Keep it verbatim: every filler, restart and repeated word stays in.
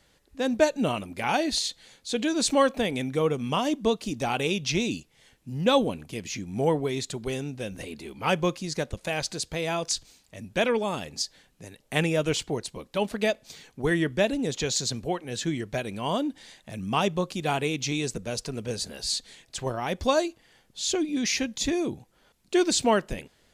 then betting on them, guys. So do the smart thing and go to my bookie dot a g. No one gives you more ways to win than they do. MyBookie's got the fastest payouts and better lines than any other sportsbook. Don't forget, where you're betting is just as important as who you're betting on, and my bookie dot a g is the best in the business. It's where I play, so you should too. Do the smart thing.